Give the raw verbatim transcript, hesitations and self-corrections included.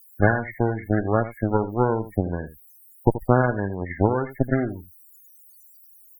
Masters, we left you a world to live, to plan and rejoice to do.